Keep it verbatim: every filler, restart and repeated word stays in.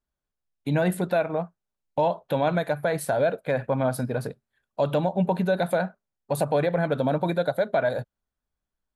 y no disfrutarlo, o tomarme café y saber que después me va a sentir así. O tomo un poquito de café, o sea, podría, por ejemplo, tomar un poquito de café para